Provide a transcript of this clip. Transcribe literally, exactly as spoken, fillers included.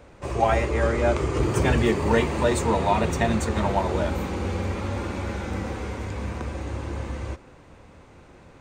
quiet area. It's going to be a great place where a lot of tenants are going to want to live.